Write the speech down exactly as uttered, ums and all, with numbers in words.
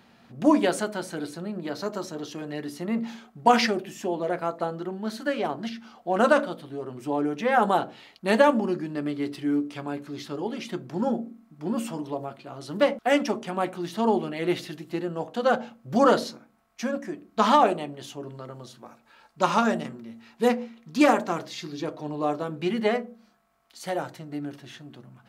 Bu yasa tasarısının, yasa tasarısı önerisinin başörtüsü olarak adlandırılması da yanlış. Ona da katılıyorum Zuhal Hoca'ya ama neden bunu gündeme getiriyor Kemal Kılıçdaroğlu? İşte bunu bunu sorgulamak lazım ve en çok Kemal Kılıçdaroğlu'nu eleştirdikleri nokta da burası. Çünkü daha önemli sorunlarımız var. Daha önemli ve diğer tartışılacak konulardan biri de Selahattin Demirtaş'ın durumu.